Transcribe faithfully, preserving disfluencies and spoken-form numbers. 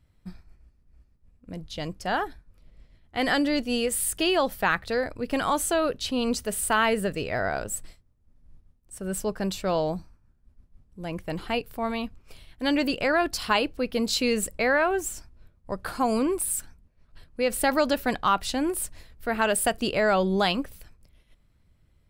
magenta. And under the scale factor, we can also change the size of the arrows. So this will control length and height for me. And under the arrow type, we can choose arrows or cones. We have several different options for how to set the arrow length.